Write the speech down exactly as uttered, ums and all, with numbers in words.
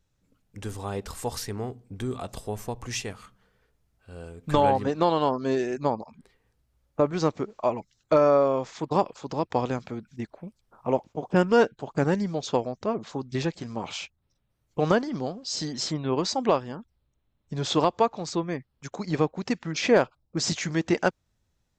devra être forcément deux à trois fois plus cher euh, que Non, l'aliment. mais non, non, non, mais non, non. T'abuses un peu. Alors, euh, faudra, faudra parler un peu des coûts. Alors, pour qu'un a- pour qu'un aliment soit rentable, il faut déjà qu'il marche. Ton aliment, si, s'il ne ressemble à rien, il ne sera pas consommé. Du coup, il va coûter plus cher que si tu mettais un